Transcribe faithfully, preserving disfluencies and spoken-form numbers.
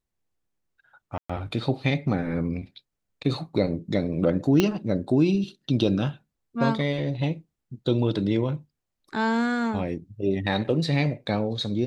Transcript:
Ờ, cái khúc hát mà cái khúc gần gần đoạn cuối á, gần cuối chương trình á, có Vâng. cái hát cơn mưa tình yêu á, À. rồi thì Hà Anh Tuấn sẽ hát một câu, xong dưới